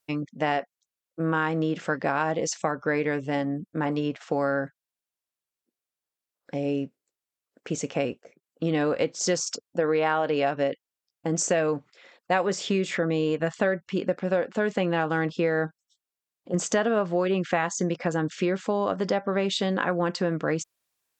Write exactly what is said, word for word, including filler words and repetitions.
that my need for God is far greater than my need for a piece of cake. You know, it's just the reality of it. And so that was huge for me. The third, the third thing that I learned here, instead of avoiding fasting because I'm fearful of the deprivation, I want to embrace